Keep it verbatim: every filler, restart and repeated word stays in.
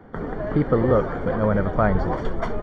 People look, but no one ever finds it.